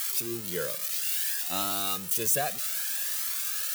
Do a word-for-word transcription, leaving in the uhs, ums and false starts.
through Europe. Um, does that